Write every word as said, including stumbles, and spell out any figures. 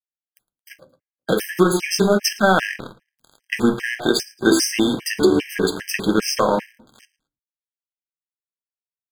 As for too much time, we practice this beat, this particular song.